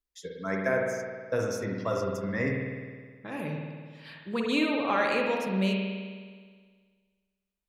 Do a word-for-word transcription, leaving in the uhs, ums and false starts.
Like that doesn't seem pleasant to me. Right. When you are able to make